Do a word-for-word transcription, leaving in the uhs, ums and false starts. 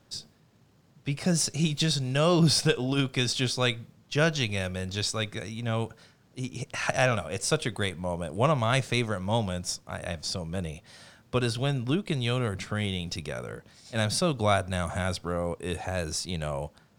because he just knows that Luke is just like judging him and just like, you know, he, I don't know. It's such a great moment. One of my favorite moments, I, I have so many, but is when Luke and Yoda are training together. And I'm so glad now Hasbro, it has, you know,